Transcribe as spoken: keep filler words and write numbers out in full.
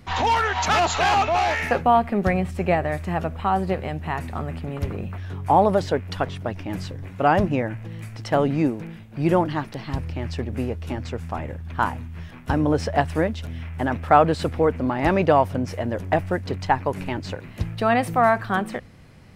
Corner touchdown! Football can bring us together to have a positive impact on the community. All of us are touched by cancer, but I'm here to tell you, you don't have to have cancer to be a cancer fighter. Hi, I'm Melissa Etheridge, and I'm proud to support the Miami Dolphins and their effort to tackle cancer. Join us for our concert